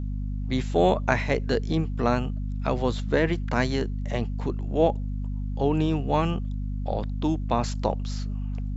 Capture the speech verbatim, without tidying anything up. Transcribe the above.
Before I had the implant, I was very tired and could walk only one or two bus stops.